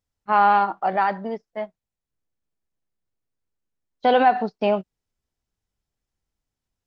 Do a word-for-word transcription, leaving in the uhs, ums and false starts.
हाँ, और रात भी उससे। चलो मैं पूछती हूँ।